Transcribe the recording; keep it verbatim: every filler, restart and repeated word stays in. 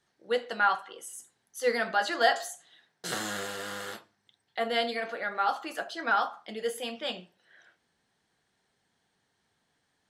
with the mouthpiece. So you're gonna buzz your lips, and then you're gonna put your mouthpiece up to your mouth and do the same thing.